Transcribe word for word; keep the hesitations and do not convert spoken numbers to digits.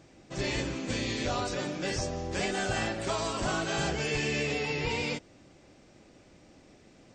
In the autumn mist, in a land called Honolulu.